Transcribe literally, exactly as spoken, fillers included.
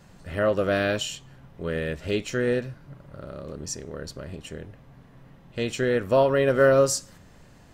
Herald of Ash with Hatred. Uh, let me see, where's my Hatred? Hatred, Vault, Rain of Arrows.